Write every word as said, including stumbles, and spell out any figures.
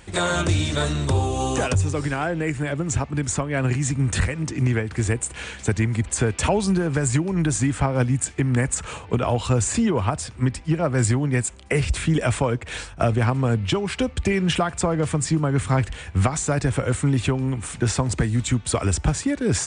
Ja, das ist das Original. Nathan Evans hat mit dem Song ja einen riesigen Trend in die Welt gesetzt. Seitdem gibt es äh, tausende Versionen des Seefahrerlieds im Netz und auch äh, Sio hat mit ihrer Version jetzt echt viel Erfolg. Äh, wir haben äh, Joe Stüpp, den Schlagzeuger von Sio, mal gefragt, was seit der Veröffentlichung des Songs bei YouTube so alles passiert ist.